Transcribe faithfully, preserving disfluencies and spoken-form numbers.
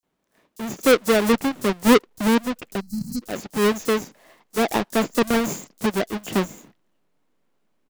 Instead, they are looking for good, unique and different experiences that are customized to their interests.